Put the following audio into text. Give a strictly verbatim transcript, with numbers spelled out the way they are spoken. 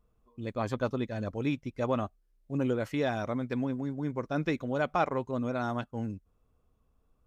la Congregación Católica de la Política, bueno, una bibliografía realmente muy, muy, muy importante, y como era párroco, no era nada más que un,